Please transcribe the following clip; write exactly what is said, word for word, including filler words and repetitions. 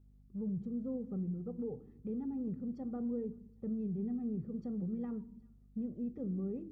Vùng Trung Du và miền núi Bắc Bộ đến năm hai nghìn không trăm ba mươi, tầm nhìn đến năm hai nghìn không trăm bốn mươi lăm. Những ý tưởng mới